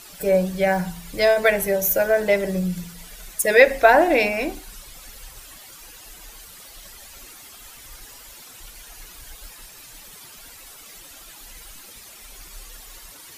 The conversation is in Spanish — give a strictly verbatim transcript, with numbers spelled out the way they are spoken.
Ok, ya, ya me apareció Solo Leveling. Se ve padre, ¿eh?